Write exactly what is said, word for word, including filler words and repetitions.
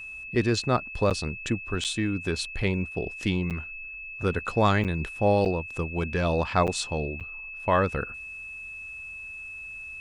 It is not pleasant to pursue this painful theme, the decline and fall of the Waddell household, farther.